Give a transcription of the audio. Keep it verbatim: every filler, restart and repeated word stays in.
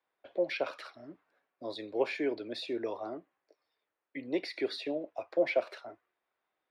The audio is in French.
Pontchartrain, dans une brochure de Monsieur Lorin, une excursion à Pontchartrain.